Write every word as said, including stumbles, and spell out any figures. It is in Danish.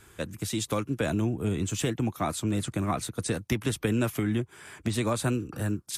at vi kan se Stoltenberg nu, øh, en socialdemokrat som NATO-generalsekretær. Det bliver spændende at følge. Hvis ikke også han, han